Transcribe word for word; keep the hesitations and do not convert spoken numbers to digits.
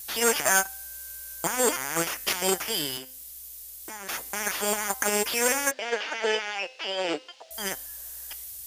Future. Windows P C. Personal computer is related.